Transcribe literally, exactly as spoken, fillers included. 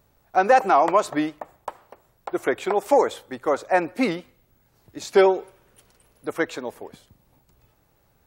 And that now must be the frictional force, because N P is still the frictional force.